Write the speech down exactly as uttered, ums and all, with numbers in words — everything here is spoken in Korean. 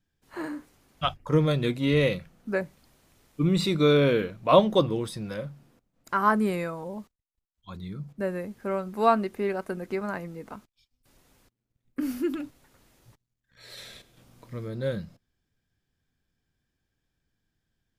아, 그러면 여기에 네. 음식을 마음껏 먹을 수 있나요? 아니에요. 아니요. 네네. 그런 무한 리필 같은 느낌은 아닙니다. 그러면은